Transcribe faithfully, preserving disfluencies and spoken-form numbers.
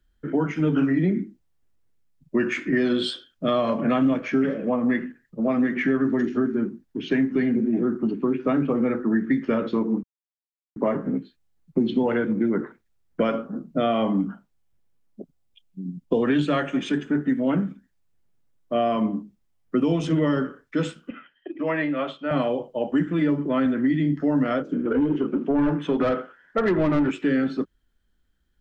portion of the meeting, which is, uh, and I'm not sure, I want to make, I want to make sure everybody's heard the, the same thing that we heard for the first time, so I'm going to have to repeat that, so five minutes. Please go ahead and do it. But, um, so it is actually six fifty-one. Um, for those who are just joining us now, I'll briefly outline the meeting format and the rules of the forum so that everyone understands the